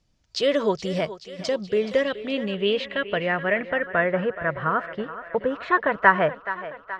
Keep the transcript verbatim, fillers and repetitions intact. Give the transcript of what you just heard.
चिढ़ होती है जब बिल्डर अपने निवेश का पर्यावरण पर पड़ रहे प्रभाव की उपेक्षा करता है।